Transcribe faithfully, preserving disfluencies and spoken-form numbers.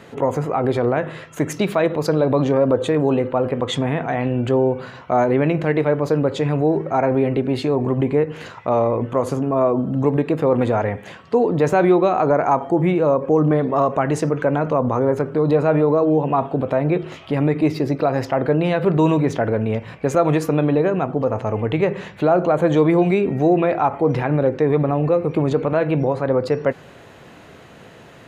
Process आगे चल रहा है। पैंसठ परसेंट लगभग जो है बच्चे वो लेखपाल के पक्ष में हैं एंड जो रिमेनिंग पैंतीस परसेंट बच्चे हैं वो आरआरबी, एनटीपीसी और ग्रुप डी के प्रोसेस ग्रुप डी के फेवर में जा रहे हैं। तो जैसा भी होगा, अगर आपको भी पोल में पार्टिसिपेट करना है तो आप भाग ले सकते हो। जैसा भी होगा वो हम आपको बताएंगे कि हमें किस चीज़ की क्लासेस स्टार्ट करनी है या फिर दोनों की स्टार्ट करनी है। जैसा मुझे समय मिलेगा मैं आपको बताता रहूँगा, ठीक है। फिलहाल क्लासेस जो भी होंगी वो मैं आपको ध्यान में रखते हुए बनाऊँगा, क्योंकि मुझे पता है कि बहुत सारे बच्चे